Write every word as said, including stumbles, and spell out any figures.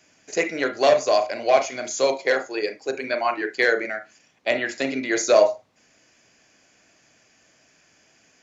taking your gloves off and watching them so carefully and clipping them onto your carabiner, and you're thinking to yourself,